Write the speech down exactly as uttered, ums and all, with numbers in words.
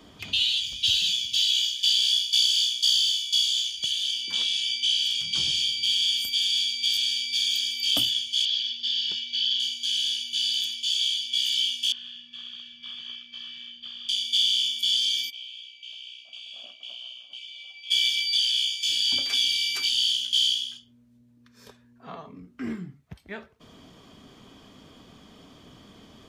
Um, yep.